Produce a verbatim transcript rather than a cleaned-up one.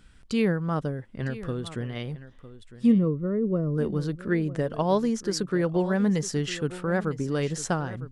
Dear mother, interposed Renee, you know very well it was agreed that all these disagreeable reminiscences should forever be laid aside.